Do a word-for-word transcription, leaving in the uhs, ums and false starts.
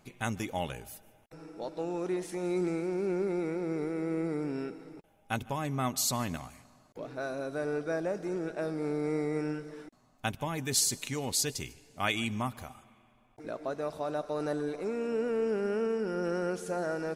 and the olive, and by Mount Sinai, and by this secure city, that is Makkah.